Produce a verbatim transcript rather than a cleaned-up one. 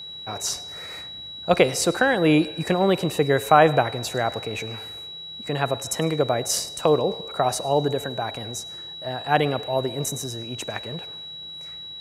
Okay, so currently you can only configure five backends for your application. You can have up to ten gigabytes total across all the different backends, uh, adding up all the instances of each backend.